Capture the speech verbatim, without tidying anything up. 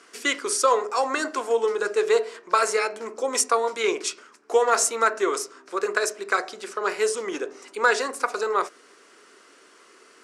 Amplifica o som, aumenta o volume da T V baseado em como está o ambiente. Como assim, Matheus? Vou tentar explicar aqui de forma resumida. Imagina que você está fazendo uma